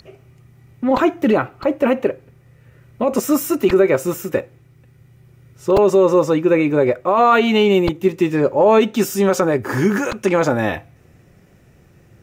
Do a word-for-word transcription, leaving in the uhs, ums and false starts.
もう入ってるやん。入ってる入ってる。あとスッスって行くだけや、スッスって。そうそうそうそう、行くだけ行くだけ。ああ、いいねいいねいいね、行ってる行ってる行ってる。ああ、一気に進みましたね。ぐぐーっときましたね。